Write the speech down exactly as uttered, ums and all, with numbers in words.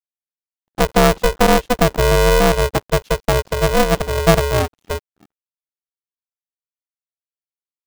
Это очень хорошо, как мы не можем подключиться к телевизору и сбербанку.